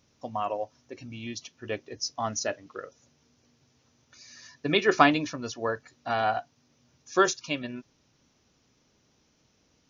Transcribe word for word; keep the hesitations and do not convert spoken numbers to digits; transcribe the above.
model that can be used to predict its onset and growth. The major findings from this work uh, first came in